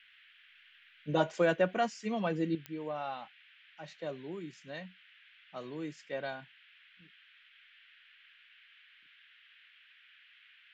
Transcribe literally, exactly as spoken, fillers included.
Ainda foi até pra cima, mas ele viu a... Acho que é a luz, né? A luz que era...